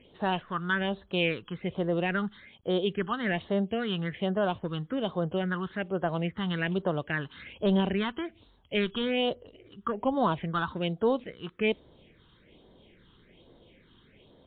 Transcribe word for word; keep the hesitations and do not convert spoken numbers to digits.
esas jornadas que, que se celebraron eh, y que pone el acento y en el centro de la juventud, la juventud andaluza protagonista en el ámbito local. En Arriate, eh, ¿qué, ¿cómo hacen con la juventud? ¿Qué